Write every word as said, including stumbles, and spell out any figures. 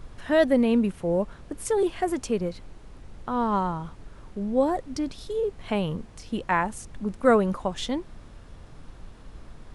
Heard the name before, but still he hesitated. Ah, what did he paint? He asked with growing caution.